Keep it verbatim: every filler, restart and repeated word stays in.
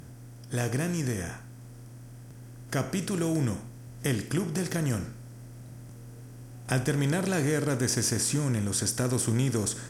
La gran idea. Capítulo uno. El Club del Cañón. Al terminar la Guerra de Secesión en los Estados Unidos,